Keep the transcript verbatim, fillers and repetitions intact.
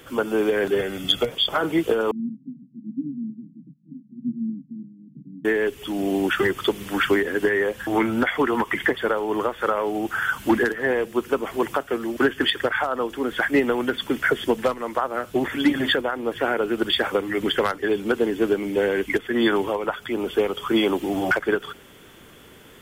البحث عندي وشويه كتب وشويه هدايا ونحوا لهم الكسره والغسره والارهاب والذبح والقتل، والناس تمشي فرحانه وتونس حنينه والناس كل تحس متضامنه مع بعضها. وفي الليل ان شاء الله عندنا سهره زاد باش يحضر المجتمع المدني زاد من القصرين وهؤلاء لاحقين سيارات اخرين وحفلات اخرين.